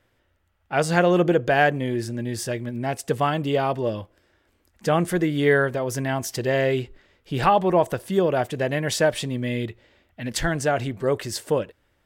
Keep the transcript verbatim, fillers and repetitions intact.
I also had a little bit of bad news in the news segment, and that's Divine Deablo. Done for the year. That was announced today. He hobbled off the field after that interception he made, and it turns out he broke his foot.